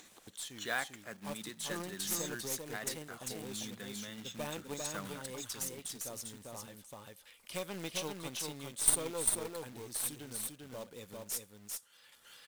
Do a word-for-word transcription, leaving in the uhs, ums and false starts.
Jack admitted that the lyrics added a whole new dimension to the sound. In two thousand five, Kevin Mitchell continued solo work under his pseudonym Bob Evans.